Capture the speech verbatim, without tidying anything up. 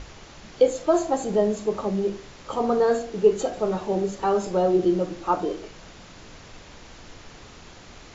Its first residents were commu- commoners evicted from their homes elsewhere within the Republic.